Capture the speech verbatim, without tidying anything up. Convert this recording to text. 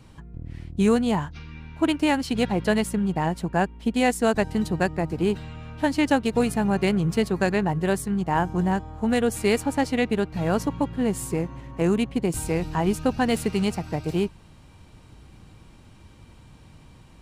이오니아, 코린트 양식이 발전했습니다. 조각, 피디아스와 같은 조각가들이 현실적이고 이상화된 인체 조각을 만들었습니다. 문학, 호메로스의 서사시를 비롯하여 소포클레스, 에우리피데스, 아리스토파네스 등의 작가들이